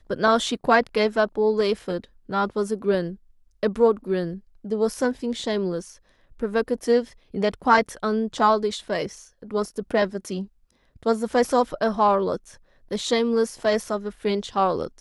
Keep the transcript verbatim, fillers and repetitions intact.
But now she quite gave up all the effort. Now it was a grin, a broad grin. There was something shameless, provocative in that quite unchildish face. It was depravity. It was the face of a harlot, the shameless face of a French harlot.